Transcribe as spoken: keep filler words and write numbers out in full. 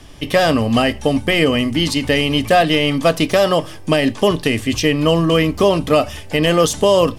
Mike Pompeo è in visita in Italia e in Vaticano, ma il pontefice non lo incontra. E nello sport,